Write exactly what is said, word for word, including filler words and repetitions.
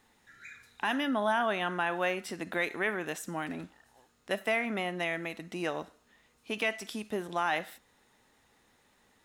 I'm in Malawi on my way to the Great River this morning. The ferryman there made a deal. He got to keep his life.